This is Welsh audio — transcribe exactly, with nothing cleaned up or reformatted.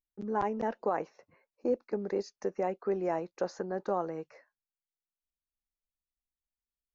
Ymlaen â'r gwaith, heb gymryd dyddiau gwyliau dros y Nadolig.